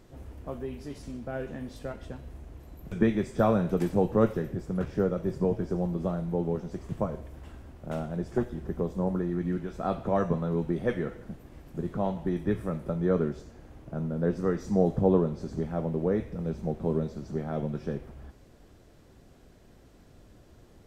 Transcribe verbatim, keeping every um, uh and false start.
of the existing boat and structure. The biggest challenge of this whole project is to make sure that this boat is the one designed Volvo Ocean sixty-five. Uh, and it's tricky because normally you just add carbon and it will be heavier, but it can't be different than the others. And, and there's very small tolerances we have on the weight, and there's small tolerances we have on the shape.